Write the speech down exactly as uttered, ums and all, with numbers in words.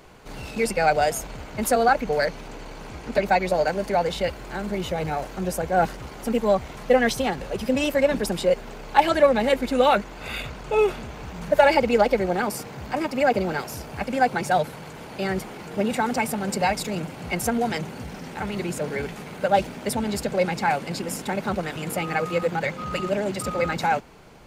Years ago I was. And so a lot of people were. I'm thirty-five years old. I've lived through all this shit. I'm pretty sure I know. I'm just like, ugh. Some people, they don't understand. Like, you can be forgiven for some shit. I held it over my head for too long. I thought I had to be like everyone else. I don't have to be like anyone else. I have to be like myself. And when you traumatize someone to that extreme, and some woman, I don't mean to be so rude, but like, this woman just took away my child, and she was trying to compliment me and saying that I would be a good mother, but you literally just took away my child.